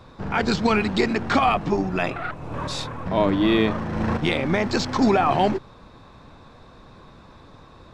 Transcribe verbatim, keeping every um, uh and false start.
I just wanted to get in the carpool lane. Oh, yeah? Yeah, man, just cool out, homie.